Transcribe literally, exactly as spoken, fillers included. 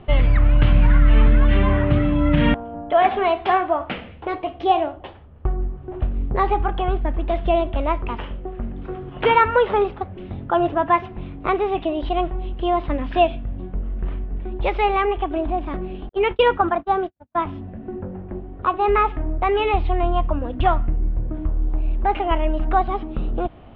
Tú eres un estorbo. No te quiero. No sé por qué mis papitos quieren que nazcas. Yo era muy feliz con, con mis papás antes de que dijeran que ibas a nacer. Yo soy la única princesa y no quiero compartir a mis papás. Además, también eres una niña como yo. Vas a agarrar mis cosas y